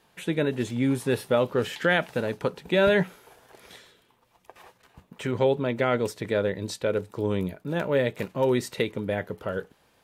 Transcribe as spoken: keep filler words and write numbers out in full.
I'm actually going to just use this Velcro strap that I put together to hold my goggles together instead of gluing it. And that way I can always take them back apart